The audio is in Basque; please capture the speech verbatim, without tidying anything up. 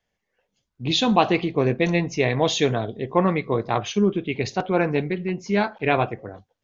Gizon batekiko dependentzia emozional, ekonomiko eta absolututik estatuaren dependentzia erabatekora.